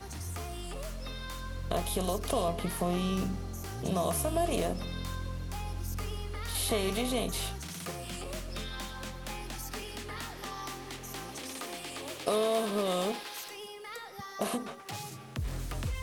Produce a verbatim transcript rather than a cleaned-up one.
Aqui lotou, aqui foi... Nossa Maria. Cheio de gente. Aham. Uhum.